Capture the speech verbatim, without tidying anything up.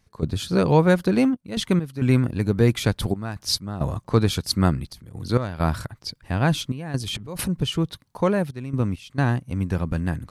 קודש. זה רוב ההבדלים. יש גם הבדלים לגבי כשהתרומה עצמה או הקודש עצמם נטמעו. זו הערה אחת. הערה שנייה זה שבאופן פשוט כל ההבדלים במשנה הם מדרבנן.